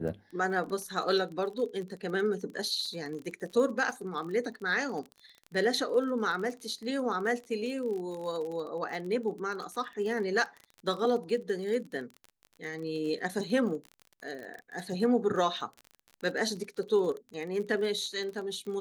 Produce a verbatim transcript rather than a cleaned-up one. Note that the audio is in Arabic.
ده. ما أنا بُص هاقول لك برضه، أنت كمان ما تبقاش يعني ديكتاتور بقى في معاملتك معاهم، بلاش أقول له ما عملتش ليه وعملت ليه و و وأأنِّبه بمعنى أصح يعني لأ، ده غلط جدًا، جدًا، يعني أفهّمه، آآ أفهّمه بالراحة، ما ابقاش ديكتاتور، يعني أنت مش أنت مش م